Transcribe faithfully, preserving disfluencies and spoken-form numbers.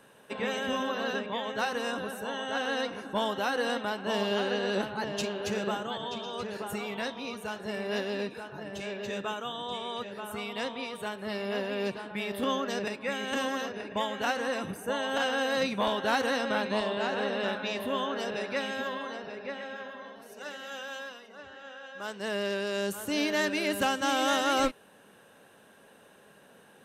مادر حسین مادر منه، هر کی که برات سینه میزنه، هر کی که برات سینه میزنه میتونه بگه مادر حسین مادر منه، میتونه بگه من سینه میزنم